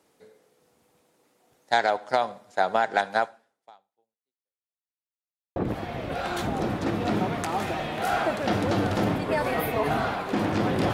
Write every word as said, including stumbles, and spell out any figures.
ถ้าเราคล่องสามารถระงับ